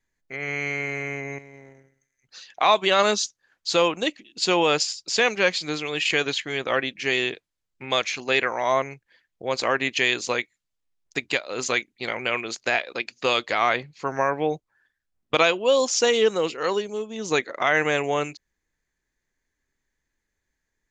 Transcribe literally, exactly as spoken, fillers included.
Mm, I'll be honest. So Nick, so uh, S- Sam Jackson doesn't really share the screen with R D J much later on. Once R D J is like the guy is like you know known as that like the guy for Marvel. But I will say in those early movies like Iron Man one,